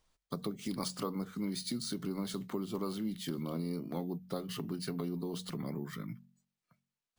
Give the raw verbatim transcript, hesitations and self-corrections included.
Потоки иностранных инвестиций приносят пользу развитию, но они могут также быть обоюдоострым оружием.